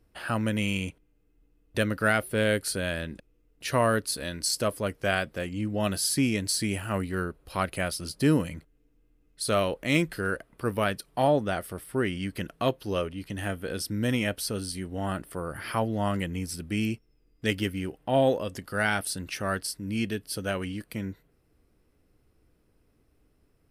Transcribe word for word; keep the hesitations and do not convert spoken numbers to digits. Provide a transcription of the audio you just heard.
how many demographics and charts and stuff like that that you want to see and see how your podcast is doing. So Anchor provides all that for free. You can upload, you can have as many episodes as you want for how long it needs to be. They give you all of the graphs and charts needed so that way you can